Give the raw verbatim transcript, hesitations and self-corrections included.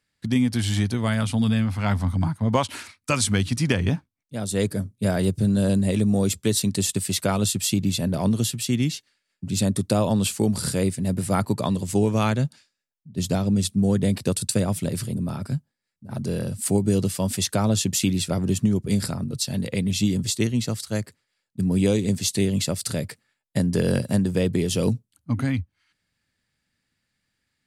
dingen tussen zitten waar je als ondernemer gebruik van kan maken. Maar Bas, dat is een beetje het idee, hè? Ja, zeker. Ja, je hebt een, een hele mooie splitsing tussen de fiscale subsidies en de andere subsidies. Die zijn totaal anders vormgegeven en hebben vaak ook andere voorwaarden. Dus daarom is het mooi, denk ik, dat we twee afleveringen maken. Nou, de voorbeelden van fiscale subsidies waar we dus nu op ingaan, dat zijn de energie-investeringsaftrek, de milieu-investeringsaftrek en de, en de W B S O. Oké. Okay.